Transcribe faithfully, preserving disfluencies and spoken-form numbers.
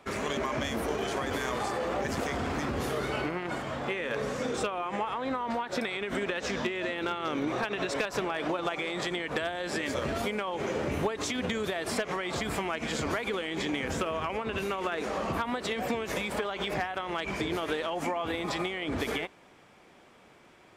It's really my main focus right now is educating the people. Mm-hmm. Yeah. So I'm, you know, I'm watching the interview that you did, and um, you kind of discussing like what like an engineer does, and you know what you do that separates you from like just a regular engineer. So I wanted to know like how much influence do you feel like you've had on like the, you know the overall the engineering the game.